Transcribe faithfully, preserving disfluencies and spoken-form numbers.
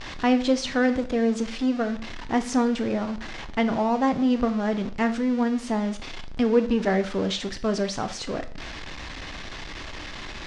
I have just heard that there is a fever at Sondrio, and all that neighborhood, and everyone says it would be very foolish to expose ourselves to it.